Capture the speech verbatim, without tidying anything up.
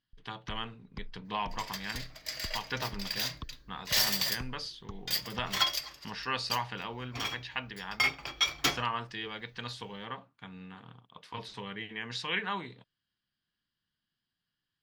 جبتها بتمن، جبت بضاعة برقم يعني، حطيتها في المكان، نقلتها المكان بس وبدأنا المشروع. الصراحة في الأول ما كانش حد بيعدي، بس أنا عملت إيه بقى، جبت ناس صغيرة، كان أطفال صغيرين يعني مش صغيرين قوي،